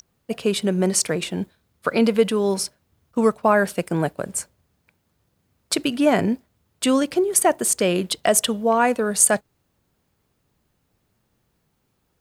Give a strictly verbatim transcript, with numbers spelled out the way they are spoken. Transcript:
medication administration for individuals who require thickened liquids. To begin, Julie, can you set the stage as to why there is such